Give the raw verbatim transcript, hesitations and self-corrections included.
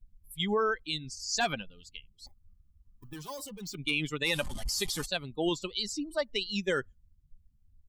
fewer in seven of those games. There's also been some games where they end up with like six or seven goals, so it seems like they either